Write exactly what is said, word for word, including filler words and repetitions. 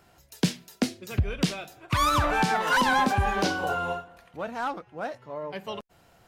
Is that good or bad? What happened? What? Carl. I felt